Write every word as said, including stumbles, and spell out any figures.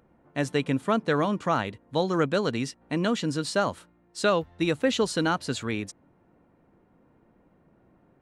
as they confront their own pride, vulnerabilities, and notions of self. So, the official synopsis reads,